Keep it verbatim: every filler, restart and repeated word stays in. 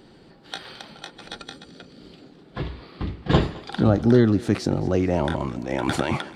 They're like literally fixing to lay down on the damn thing.